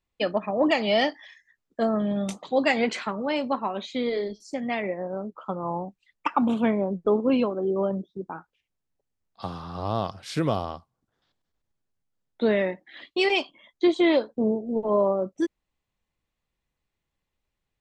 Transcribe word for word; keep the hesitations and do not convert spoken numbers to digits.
也不好。我感觉，嗯，我感觉肠胃不好是现代人可能大部分人都会有的一个问题吧。啊，是吗？对，因为就是我我自